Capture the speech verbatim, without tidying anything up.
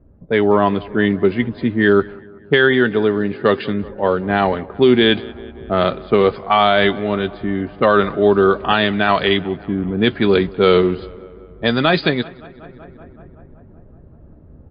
they were on the screen, but as you can see here, carrier and delivery instructions are now included. Uh, so if I wanted to start an order, I am now able to manipulate those. And the nice thing is